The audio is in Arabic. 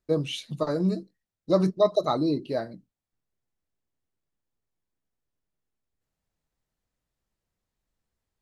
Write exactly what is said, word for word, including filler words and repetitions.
تمشي فاهمني؟ لا بتنطط عليك يعني.